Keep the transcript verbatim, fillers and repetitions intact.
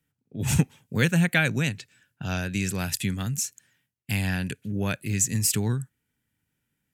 where the heck I went uh, these last few months and what is in store